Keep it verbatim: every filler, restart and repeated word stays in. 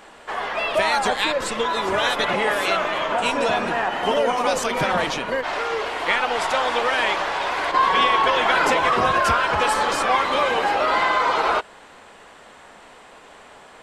Fans are absolutely rabid here in England for the World Wrestling Federation. Animal still in the ring. B A Billy Gunn taking a lot of time, but this is a smart move.